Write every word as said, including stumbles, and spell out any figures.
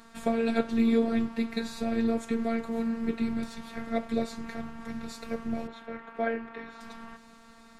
Fall hat Leo ein dickes Seil auf dem Balkon, mit dem er sich herablassen kann, wenn das Treppenhaus verqualmt ist.